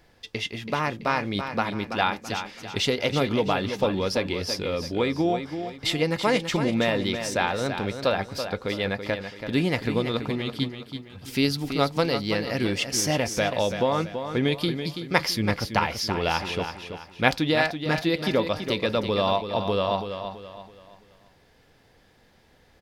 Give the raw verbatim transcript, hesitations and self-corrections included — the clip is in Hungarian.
És, és bár, bármit, bármit látsz, és, és egy, egy nagy globális falu az egész bolygó, és hogy ennek van egy csomó mellékszál, nem tudom, hogy találkoztatok a ilyenekkel. Például ilyenekre gondolok, hogy mondjuk így a Facebooknak van egy ilyen erős szerepe abban, hogy mondjuk így, így megszűnnek a tájszólások. Mert ugye, mert ugye kiragadt téged abból a, abból a